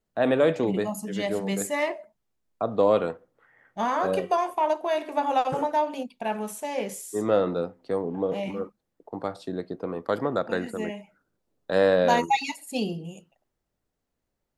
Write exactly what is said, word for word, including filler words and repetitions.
É melhor ir de Ele Uber. gosta de Dividir o Uber. F B C? Adora. Ah, que É, bom. Fala com ele que vai rolar. Eu vou mandar o link para me vocês. manda, que eu ma- É, ma- compartilho aqui também. Pode mandar pra ele pois também. é. É, Mas aí, assim.